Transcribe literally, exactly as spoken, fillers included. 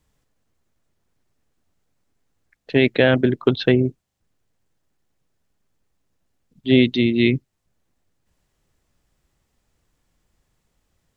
ठीक है, बिल्कुल सही। जी जी जी।